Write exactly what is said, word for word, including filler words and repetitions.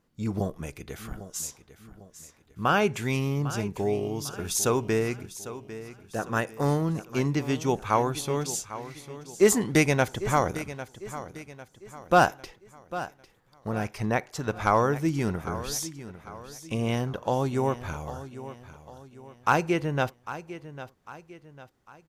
you won't make a difference. My dreams and goals are so big that my own individual power source isn't big enough to power them. But when I connect to the power of the universe and all your power, I get enough, I get enough, I get enough, I get